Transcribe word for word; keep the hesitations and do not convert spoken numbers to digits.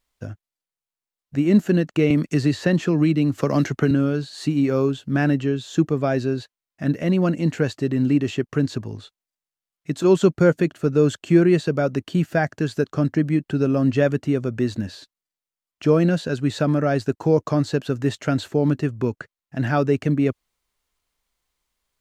The Infinite Game is essential reading for entrepreneurs, C E Os, managers, supervisors, and anyone interested in leadership principles. It's also perfect for those curious about the key factors that contribute to the longevity of a business. Join us as we summarize the core concepts of this transformative book and how they can be applied